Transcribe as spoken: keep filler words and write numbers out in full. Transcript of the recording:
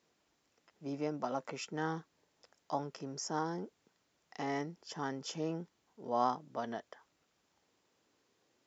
Vivian Balakrishnan, Ong Kim Seng and Chan Cheng Wah Bernard